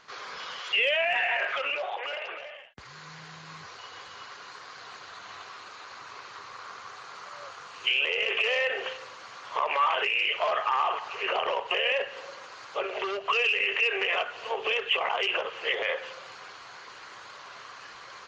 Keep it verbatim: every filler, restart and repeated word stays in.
लेकिन हमारी और आपके घरों पे बंदूकें लेके निहत्तों पे चढ़ाई करते हैं।